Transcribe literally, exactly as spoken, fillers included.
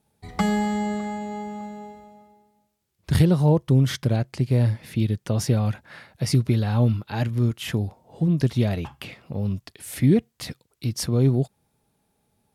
Der Kirchenchor Dunsträtlingen feiert dieses Jahr ein Jubiläum. Er wird schon hundertjährig und führt in zwei Wochen